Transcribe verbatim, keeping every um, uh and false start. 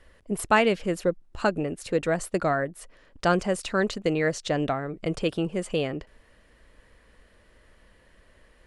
In spite of his repugnance to address the guards, Dantes turned to the nearest gendarme and, taking his hand,